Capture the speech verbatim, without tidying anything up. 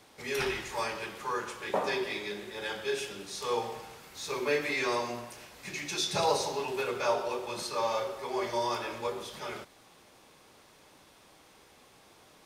community trying to encourage big thinking and, and ambition. So, so maybe um, could you just tell us a little bit about what was uh, going on and what was kind of